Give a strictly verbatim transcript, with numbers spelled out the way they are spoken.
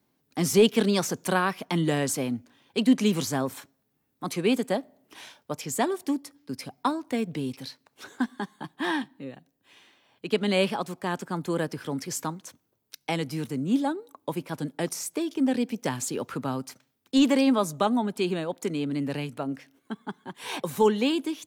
En zeker niet als ze traag en lui zijn. Ik doe het liever zelf. Want je weet het, hè? Wat je zelf doet, doet je altijd beter. Ja. Ik heb mijn eigen advocatenkantoor uit de grond gestampt. En het duurde niet lang of ik had een uitstekende reputatie opgebouwd. Iedereen was bang om het tegen mij op te nemen in de rechtbank. Volledig